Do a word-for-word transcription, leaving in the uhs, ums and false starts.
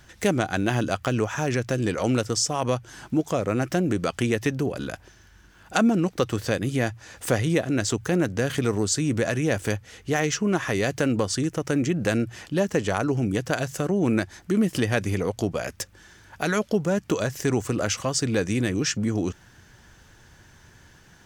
كما أنها الأقل حاجة للعملة الصعبة مقارنة ببقية الدول. أما النقطة الثانية فهي أن سكان الداخل الروسي بأريافه يعيشون حياة بسيطة جدا لا تجعلهم يتأثرون بمثل هذه العقوبات. العقوبات تؤثر في الأشخاص الذين يشبه